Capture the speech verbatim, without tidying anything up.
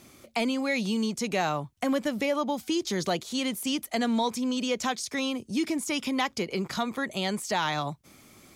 anywhere you need to go. And with available features like heated seats and a multimedia touchscreen, you can stay connected in comfort and style.